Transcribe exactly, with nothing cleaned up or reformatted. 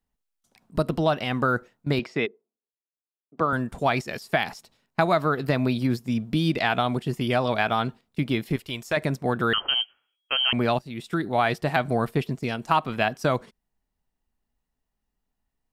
but the Blood Amber makes it burn twice as fast. However, then we use the Bead add-on, which is the yellow add-on, to give fifteen seconds more duration. And we also use Streetwise to have more efficiency on top of that. So